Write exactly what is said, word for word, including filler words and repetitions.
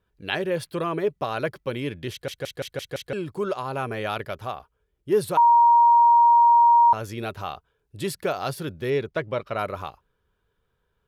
नए रेस्तरां में पालक पनीर डिश बिल्कुल आला मयार का था। ये ज़ाइक़ा ताज़ी न था, जिसका असर देर तक बरकरार रहा।